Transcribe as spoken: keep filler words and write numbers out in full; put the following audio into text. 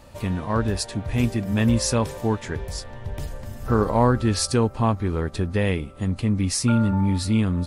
an artist who painted many self-portraits. Her art is still popular today and can be seen in museums,